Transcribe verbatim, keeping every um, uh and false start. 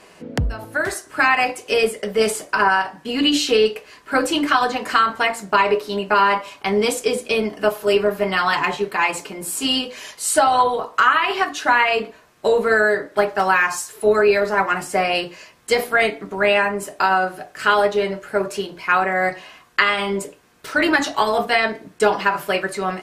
The first product is this uh, Beauty Shake Protein Collagen Complex by Bikini Bod, and this is in the flavor vanilla, as you guys can see. So I have tried over like the last four years, I want to say, different brands of collagen protein powder, and pretty much all of them don't have a flavor to them.